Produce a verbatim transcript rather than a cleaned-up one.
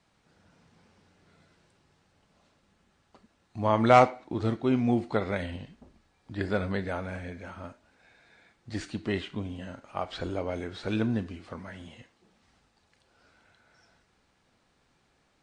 मामलात उधर कोई मूव कर रहे हैं जिधर हमें जाना है, जहां जिसकी पेशगोइयां आप सल्लल्लाहु अलैहि वसल्लम ने भी फरमाई हैं।